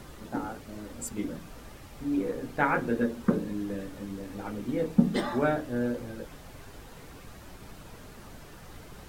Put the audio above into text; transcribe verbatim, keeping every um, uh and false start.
سليمان. تعددت العمليات و